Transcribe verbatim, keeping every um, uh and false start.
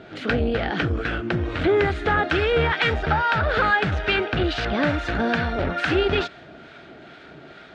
Früher flüster dir ins Ohr, heute bin ich ganz Frau. Zieh dich